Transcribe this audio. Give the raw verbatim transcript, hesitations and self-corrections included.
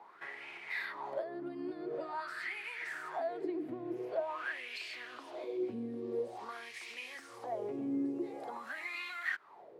But when the glass is searching for solutions, you miss my mistakes.